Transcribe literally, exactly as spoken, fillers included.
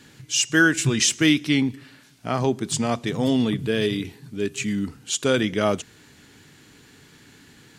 Spiritually speaking, I hope it's not the only day that you study God's